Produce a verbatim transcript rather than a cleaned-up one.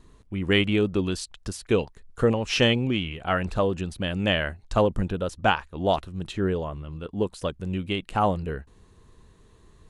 We radioed the list to Skilk. Colonel Shang Li, our intelligence man there, teleprinted us back a lot of material on them that looks like the Newgate calendar.